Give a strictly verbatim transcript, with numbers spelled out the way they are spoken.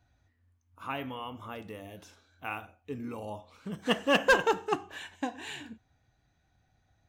Hi, Mom. Hi, Dad. Uh, in law.